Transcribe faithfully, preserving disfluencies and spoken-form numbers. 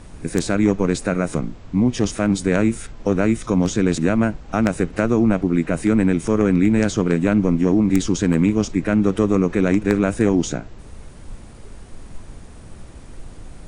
necesario por esta razón. Muchos fans de Ive, o Dive como se les llama, han aceptado una publicación en el foro en línea sobre Jan Bon Young y sus enemigos picando todo lo que la Girl hace o usa.